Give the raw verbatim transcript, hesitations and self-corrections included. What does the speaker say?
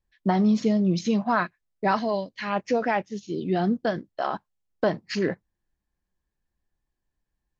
男明星女性化，然后他遮盖自己原本的本质。